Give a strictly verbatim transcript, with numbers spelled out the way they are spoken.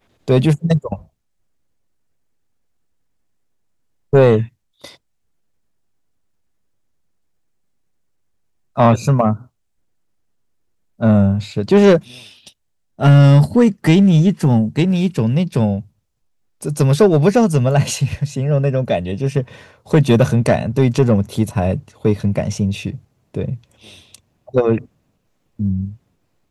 对，就是那种，对，哦，是吗？嗯，是，就是，嗯、会给你一种，给你一种那种，怎怎么说？我不知道怎么来形形容那种感觉，就是会觉得很感，对这种题材会很感兴趣。对，就嗯。